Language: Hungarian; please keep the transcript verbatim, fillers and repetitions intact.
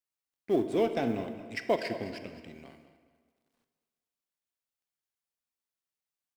Tóth Zoltánnal és Paksi Konstantine.